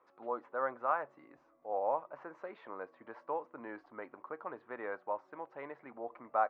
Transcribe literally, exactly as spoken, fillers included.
exploits their anxieties, or a sensationalist who distorts the news to make them click on his videos while simultaneously walking back